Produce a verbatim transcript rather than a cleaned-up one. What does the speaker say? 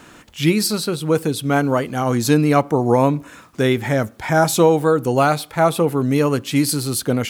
Jesus is with his men right now. He's in the upper room. They have Passover, the last Passover meal that Jesus is going to